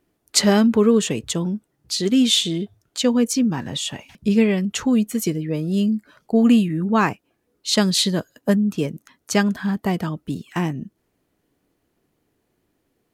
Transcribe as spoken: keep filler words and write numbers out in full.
沉不入水中，直立时就会浸满了水。一个人出于自己的原因孤立于外，上师的恩典将他带到彼岸。